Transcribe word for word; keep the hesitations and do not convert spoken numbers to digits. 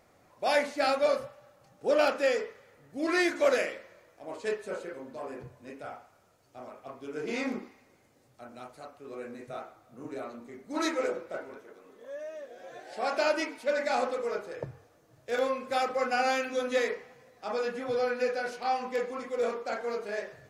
বাইশে আগস্ট ভোলাতে গুলি করে আমার স্বেচ্ছাসেবক দলের নেতা আমার আব্দুর রহিম আর না ছাত্র দলের নেতা নুরে আলমকে গুলি করে হত্যা করেছে, শতাধিক ছেলেকে আহত করেছে। এবং তারপর নারায়ণগঞ্জে আমাদের যুব দলের নেতা শাওনকে গুলি করে হত্যা করেছে।